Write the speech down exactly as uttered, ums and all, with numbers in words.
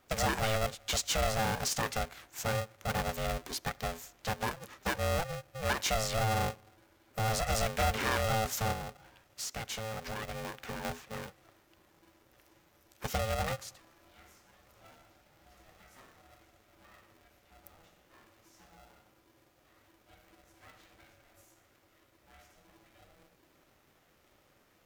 Exactly, you would just choose a, a static for whatever view perspective that, that, that matches your, or is, is a good handle for sketching or dragging that curve. Yeah. I think you're next.